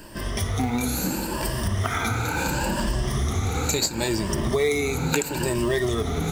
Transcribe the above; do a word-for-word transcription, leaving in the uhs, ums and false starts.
Tastes amazing. Way different than regular